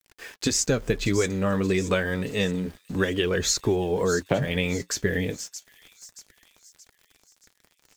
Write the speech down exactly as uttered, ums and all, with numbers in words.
Just stuff that you wouldn't normally learn in regular school or okay. training experience.